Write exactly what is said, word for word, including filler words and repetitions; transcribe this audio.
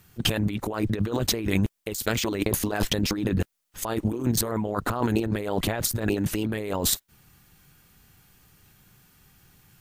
can be quite debilitating, especially if left untreated. Fight wounds are more common in male cats than in females.